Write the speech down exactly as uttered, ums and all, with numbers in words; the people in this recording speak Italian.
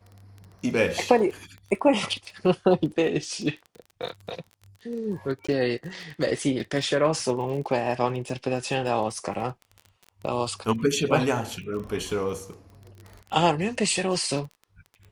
I E pesci. quali, e quali sono i pesci? Ok, beh sì, il pesce rosso comunque fa un'interpretazione da Oscar, eh? Da È Oscar. un pesce Beh. pagliaccio, non è un pesce rosso. Ah, non è un pesce rosso?